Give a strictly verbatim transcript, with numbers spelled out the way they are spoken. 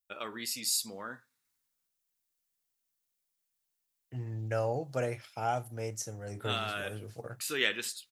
A Reese's s'more? No, but I have made some really crazy uh, s'mores before. So yeah, just